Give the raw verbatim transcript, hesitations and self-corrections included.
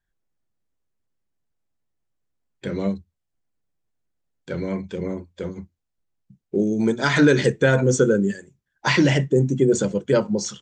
تمام تمام تمام تمام. ومن احلى الحتات مثلا يعني، احلى حته انت كده سافرتيها في مصر